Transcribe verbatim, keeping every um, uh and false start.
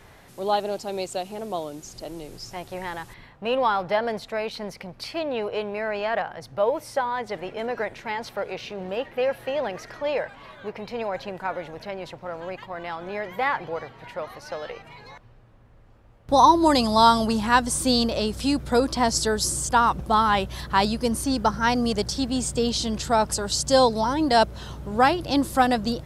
We're live in Otay Mesa. Hannah Mullins, ten News. Thank you, Hannah. Meanwhile, demonstrations continue in Murrieta as both sides of the immigrant transfer issue make their feelings clear. We continue our team coverage with ten News reporter Marie Cornell near that Border Patrol facility. Well, all morning long, we have seen a few protesters stop by. Uh, you can see behind me the T V station trucks are still lined up right in front of the